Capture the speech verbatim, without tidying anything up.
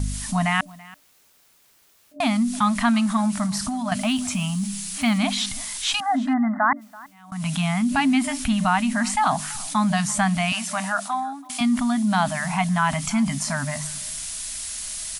When Anne, on coming home from school at eighteen, finished, she had been invited now and again by Missus Peabody herself on those Sundays when her own invalid mother had not attended service.